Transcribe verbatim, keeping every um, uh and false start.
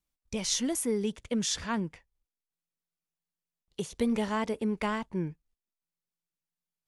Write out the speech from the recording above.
Der Schlüssel liegt im Schrank. Ich bin gerade im Garten.